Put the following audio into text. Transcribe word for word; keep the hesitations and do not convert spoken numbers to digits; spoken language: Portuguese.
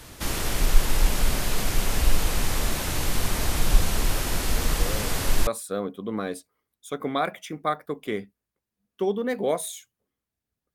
E tudo mais. Só que o marketing impacta o quê? Todo o negócio.